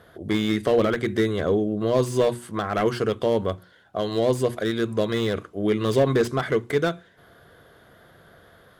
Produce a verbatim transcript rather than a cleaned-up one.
وبيطول عليك الدنيا، او موظف ما عليهوش رقابة، او موظف قليل الضمير والنظام بيسمح له بكده،